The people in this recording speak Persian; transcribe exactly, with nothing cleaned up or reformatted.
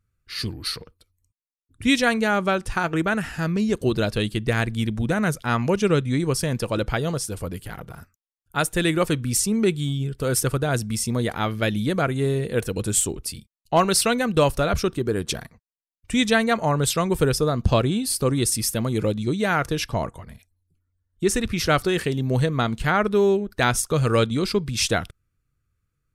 شروع شد. توی جنگ اول تقریباً همه قدرتایی که درگیر بودن از امواج رادیویی واسه انتقال پیام استفاده کردن. از تلگراف بیسیم بگیر تا استفاده از بیسیمای اولیه برای ارتباط صوتی. آرمسترانگ هم داوطلب شد که بره جنگ. توی جنگ هم آرمسترانگو فرستادن پاریس تا روی سیستمای رادیویی ارتش کار کنه. یه سری پیشرفت‌های خیلی مهمم کرد و دستگاه رادیوشو بیشتر